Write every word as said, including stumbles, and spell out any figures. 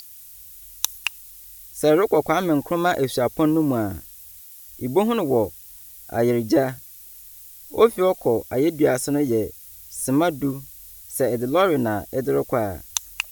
Sɛ rekɔ Kwame Nkrumah esuapon no mu a, ibohu no wɔ Ayeragya. Ofi ɔkɔ Ayeduase no yɛ Semadu. Sɛ ɛde lɔre na ɛde rekɔ a,